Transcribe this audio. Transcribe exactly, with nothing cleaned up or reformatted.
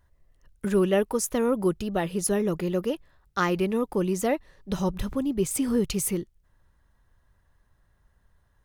ৰোলাৰকোষ্টাৰৰ গতি বাঢ়ি যোৱাৰ লগে লগে আইডেনৰ কলিজাৰ ধপধপনি বেছি হৈ উঠিছিল।